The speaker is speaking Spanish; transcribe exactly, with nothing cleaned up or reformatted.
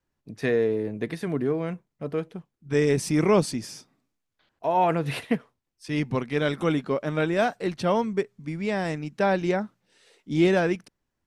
Se- ¿De qué se murió, weón? ¿A todo esto? De cirrosis. Oh, no te creo. Sí, porque era alcohólico. En realidad, el chabón ve- vivía en Italia y era adicto.